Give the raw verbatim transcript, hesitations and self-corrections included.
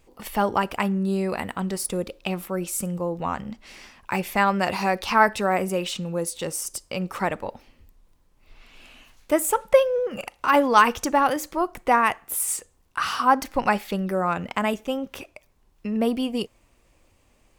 felt like I knew and understood every single one. I found that her characterization was just incredible. There's something I liked about this book that's hard to put my finger on, and I think maybe the